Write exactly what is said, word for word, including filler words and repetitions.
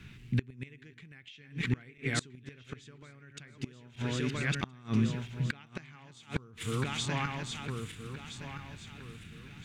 we made a good connection, right? Yeah. So we did a for sale by owner type deal. For sale by owner um, got the house for, for got the house for, for, got the house for, for